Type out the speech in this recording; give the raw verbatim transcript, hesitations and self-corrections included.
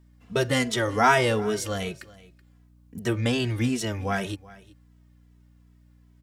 But then Jiraiya was like the main reason why he